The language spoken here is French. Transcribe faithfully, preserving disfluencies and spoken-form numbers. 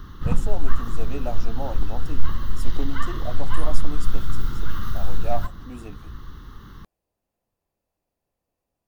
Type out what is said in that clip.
Réforme que vous avez largement alimentée. Ce comité apportera son expertise, un regard plus élevé.